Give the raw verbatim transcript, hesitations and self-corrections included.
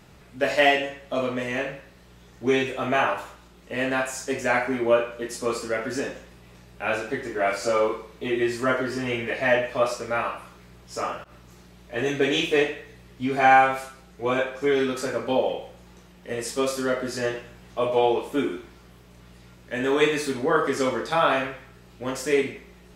the head of a man with a mouth. And that's exactly what it's supposed to represent as a pictograph. So it is representing the head plus the mouth sign. And then beneath it, you have what clearly looks like a bowl. And it's supposed to represent a bowl of food. And the way this would work is over time, once they